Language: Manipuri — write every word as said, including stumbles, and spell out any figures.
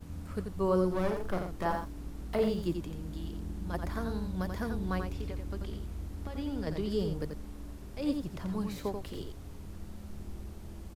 ꯐꯨꯠꯕꯣꯜ ꯋꯥꯔꯜꯗ ꯀꯞꯇ ꯑꯩꯒꯤ ꯇꯤꯝꯒꯤ ꯃꯊꯪ ꯃꯊꯪ ꯃꯥꯏꯊꯤꯔꯛꯄꯒꯤ ꯄꯔꯤꯡ ꯑꯗꯨ ꯌꯦꯡꯕꯗ ꯑꯩꯒꯤ ꯊꯃꯣꯏ ꯁꯣꯛꯈꯤ꯫